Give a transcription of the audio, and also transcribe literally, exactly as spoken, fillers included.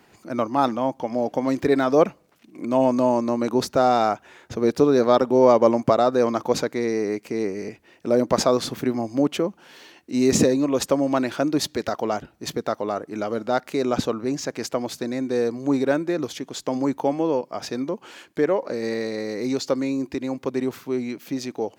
es normal, ¿no? Como, como entrenador, no, no, no me gusta, sobre todo, llevar gol a balón parado. Es una cosa que, que el año pasado sufrimos mucho y ese año lo estamos manejando espectacular, espectacular. Y la verdad que la solvencia que estamos teniendo es muy grande, los chicos están muy cómodos haciendo, pero eh, ellos también tenían un poderío físico